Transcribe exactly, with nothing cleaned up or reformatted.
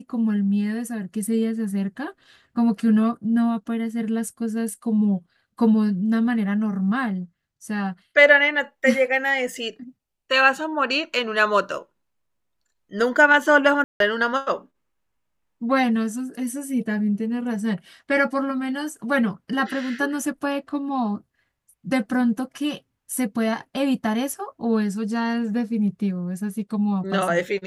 como el miedo de saber que ese día se acerca, como que uno no va a poder hacer las cosas como, como de una manera normal. O sea, Pero nena, te llegan a decir, te vas a morir en una moto. Nunca más te vuelves a montar en una moto. bueno, eso, eso sí, también tienes razón. Pero por lo menos, bueno, la pregunta no se puede como de pronto que se pueda evitar eso o eso ya es definitivo, es así como va a No, pasar.